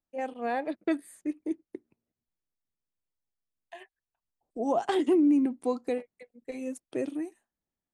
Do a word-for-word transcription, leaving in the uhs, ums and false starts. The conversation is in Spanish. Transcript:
Qué raro, sí. Guau, ni no puedo creer que nunca hayas perreado.